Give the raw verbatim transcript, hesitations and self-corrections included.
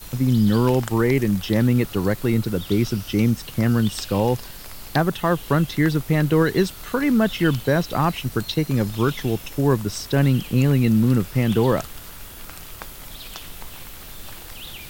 heavy neural braid and jamming it directly into the base of James Cameron's skull, Avatar Frontiers of Pandora is pretty much your best option for taking a virtual tour of the stunning alien moon of Pandora.